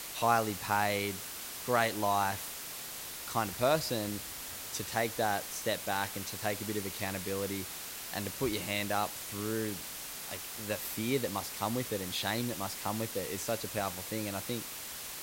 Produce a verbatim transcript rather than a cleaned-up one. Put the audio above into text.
highly paid, great life kind of person to take that step back and to take a bit of accountability and to put your hand up through like the fear that must come with it and shame that must come with it is such a powerful thing. And I think